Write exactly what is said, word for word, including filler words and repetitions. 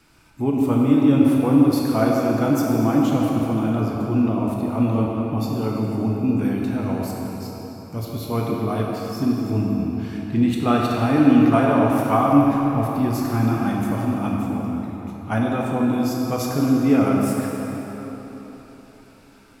wurden Familien, Freundeskreise, ganze Gemeinschaften von einer Sekunde auf die andere aus ihrer gewohnten Welt herausgerissen. Was bis heute bleibt, sind Wunden, die nicht leicht heilen und leider auch Fragen, auf die es keine einfachen Antworten gibt. Eine davon ist, was können wir als